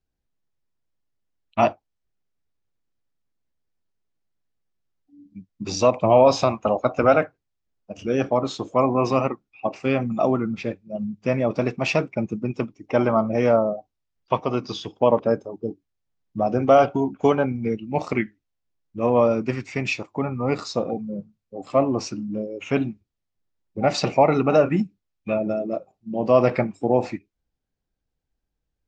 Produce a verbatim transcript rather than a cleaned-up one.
آه، بالظبط. ما هو اصلا انت لو خدت بالك هتلاقي حوار الصفارة ده ظاهر حرفيا من اول المشاهد، يعني من تاني او تالت مشهد كانت البنت بتتكلم عن ان هي فقدت الصفارة بتاعتها وكده. بعدين بقى كو- كون ان المخرج اللي هو ديفيد فينشر، كون انه يخسر انه يخلص الفيلم بنفس الحوار اللي بدأ بيه، لا لا لا، الموضوع ده كان خرافي.